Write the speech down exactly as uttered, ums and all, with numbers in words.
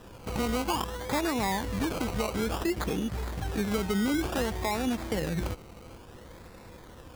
However, however, this is what we're seeking, is that the Minister of Foreign Affairs